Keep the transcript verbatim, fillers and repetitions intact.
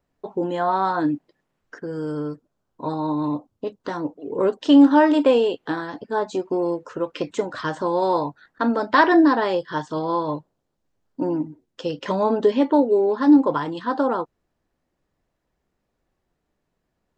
보면 그, 어, 일단 워킹 헐리데이 아, 해가지고 그렇게 좀 가서 한번 다른 나라에 가서 음, 이렇게 경험도 해보고 하는 거 많이 하더라고.